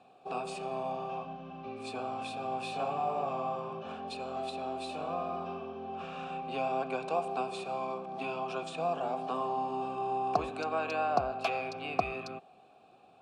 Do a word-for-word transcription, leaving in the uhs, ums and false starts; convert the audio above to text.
На все, все, все, все, все, все, все. Я готов на все, мне уже все равно. Пусть говорят, я им не верю.